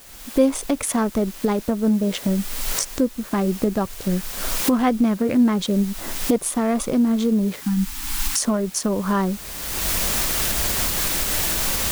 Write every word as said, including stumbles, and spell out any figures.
This exalted flight of ambition stupefied the doctor, who had never imagined that Sarah's imagination soared so high.